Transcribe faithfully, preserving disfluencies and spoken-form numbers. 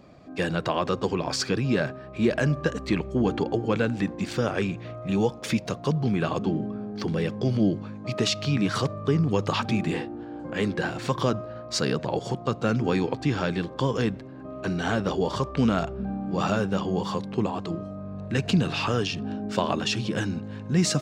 كانت عادته العسكرية هي أن تأتي القوة أولاً للدفاع لوقف تقدم العدو، ثم يقوم بتشكيل خط وتحديده. عندها فقط سيضع خطة ويعطيها للقائد أن هذا هو خطنا وهذا هو خط العدو. لكن الحاج فعل شيئاً ليس